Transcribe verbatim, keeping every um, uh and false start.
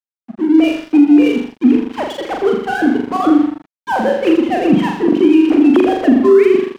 Next year, you've touched a couple of times upon other things having happened to you. Can you give us a brief